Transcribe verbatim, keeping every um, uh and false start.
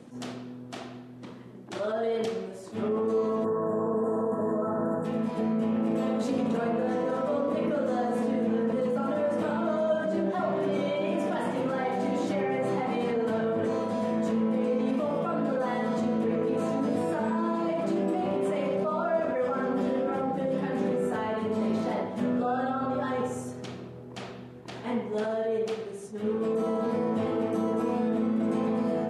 But in the school, she joined the noble Nicholas to his honors code, to help him in his questing life, to share his heavy load, to rid evil from the land, to bring peace to his side, to make it safe for everyone, to roam the countryside, and they shed blood on the ice and blood in the snow.